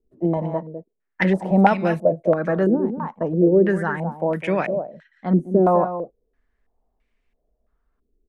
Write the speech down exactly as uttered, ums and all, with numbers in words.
And I just came up with like Joy by Design, that you were designed for joy. And so